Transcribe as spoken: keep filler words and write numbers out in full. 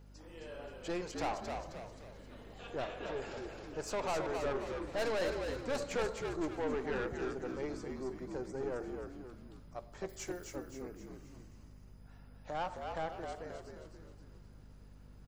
Jamestown. Yeah, it's so hard to remember. Anyway, this church group over here is an amazing group because they are a picture of unity. Half Packers fans,